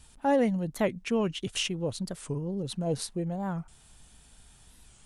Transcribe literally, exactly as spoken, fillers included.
Eileen would take George if she wasn't a fool, as most women are.